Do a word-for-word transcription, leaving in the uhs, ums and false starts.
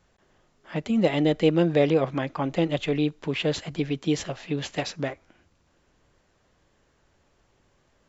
I think the entertainment value of my content actually pushes activists a few steps back